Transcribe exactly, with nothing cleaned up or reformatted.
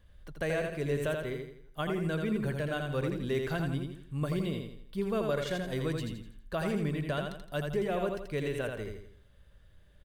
तयार केले जाते आणि नवीन घटनांवरील लेखांनी महिने किंवा वर्षांऐवजी काही मिनिटांत अद्ययावत केले जाते.